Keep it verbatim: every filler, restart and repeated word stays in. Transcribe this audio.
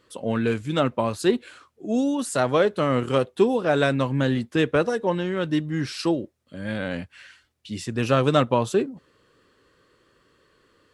on l'a vu dans le passé, ou ça va être un retour à la normalité. Peut-être qu'on a eu un début chaud, euh, puis c'est déjà arrivé dans le passé.